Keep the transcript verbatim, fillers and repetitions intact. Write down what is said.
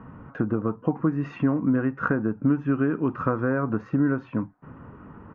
L'impact de votre proposition mériterait d'être mesuré au travers de simulations.